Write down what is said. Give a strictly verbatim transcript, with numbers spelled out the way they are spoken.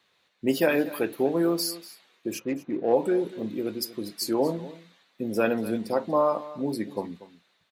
Michael Praetorius beschrieb die Orgel und ihre Disposition in seinem Syntagma musicum.